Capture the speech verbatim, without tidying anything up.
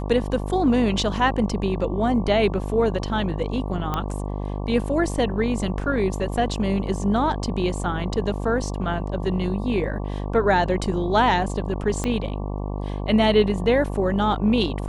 But if the full moon shall happen to be but one day before the time of the equinox, the aforesaid reason proves that such moon is not to be assigned to the first month of the new year, but rather to the last of the preceding, and that it is therefore not meet